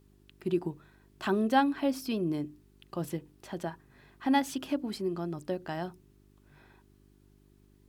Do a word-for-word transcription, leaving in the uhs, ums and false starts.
그리고 당장 할 수 있는 것을 찾아 하나씩 해보시는 건 어떨까요?